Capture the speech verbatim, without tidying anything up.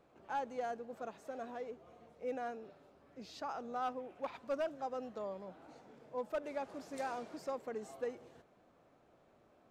aad iyo aad ugu faraxsanahay inaan insha Allah wax badan qaban doono oo fadhiga kursiga aan ku soo fadhiistay